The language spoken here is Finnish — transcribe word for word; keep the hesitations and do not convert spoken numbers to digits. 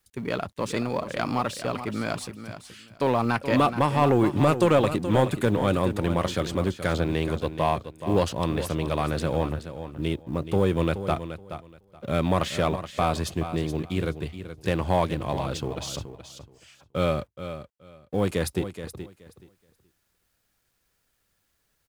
vielä tosi nuoria, Martialkin myös. Tullaan näkemään. Mä, mä, haluin, mä todellakin, mä oon tykännyt aina Anthony Martialista, mä tykkään sen niinku tota, ulosannista, minkälainen se on. Niin mä toivon, että Martial pääsisi nyt niinku irti Ten Hagin alaisuudessa. Öö, oikeesti.